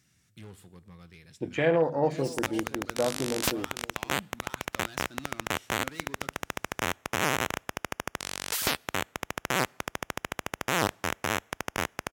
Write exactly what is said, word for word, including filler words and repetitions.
jól fogod magad érezni. The channel also produces documentary. Vártam ezt, nagyon régóta.